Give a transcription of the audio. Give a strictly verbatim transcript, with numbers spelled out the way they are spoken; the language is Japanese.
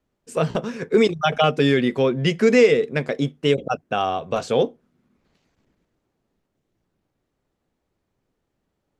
その海の中というより、こう、陸でなんか行ってよかった場所。